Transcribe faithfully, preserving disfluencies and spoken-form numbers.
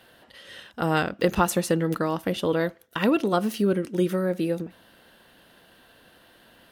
uh, imposter syndrome girl off my shoulder. I would love if you would leave a review of my